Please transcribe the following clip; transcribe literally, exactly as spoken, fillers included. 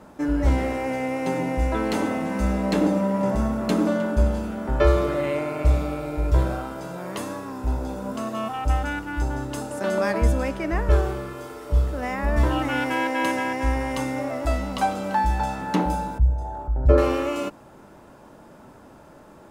Somebody's waking up.